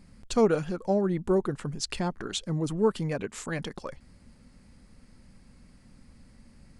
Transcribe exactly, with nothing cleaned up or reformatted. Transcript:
Toda had already broken from his captors and was working at it frantically.